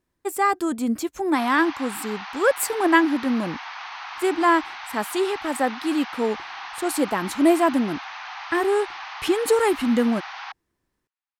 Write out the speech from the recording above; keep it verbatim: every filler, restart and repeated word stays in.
बे जादु दिन्थिफुंनाया आंखौ जोबोद सोमोनांहोदोंमोन, जेब्ला सासे हेफाजाबगिरिखौ ससे दानस'नाय जादोंमोन आरो फिन जरायफिनदोंमोन।